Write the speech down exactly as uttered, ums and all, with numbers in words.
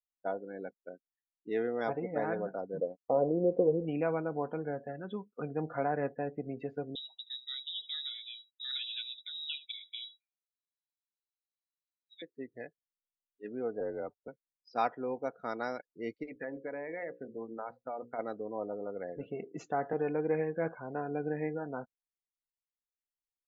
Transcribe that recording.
Charge नहीं लगता है। ये भी मैं अरे आपको पहले यार, बता दे रहा हूँ। पानी में तो वही नीला वाला बॉटल रहता है ना, जो एकदम खड़ा रहता है, फिर नीचे सब। ठीक है, ये भी हो जाएगा आपका। साठ लोगों का खाना एक ही टाइम का रहेगा या फिर दो, नाश्ता और खाना दोनों अलग अलग रहेगा? देखिए, स्टार्टर अलग रहेगा, खाना अलग रहेगा,